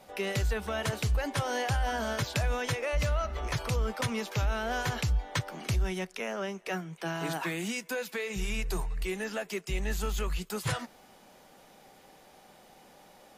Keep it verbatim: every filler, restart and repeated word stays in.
Que ese fuera su cuento de hadas. Luego llegué yo con mi escudo y con mi espada. Conmigo ella quedó encantada. Espejito, espejito, ¿quién es la que tiene esos ojitos tan...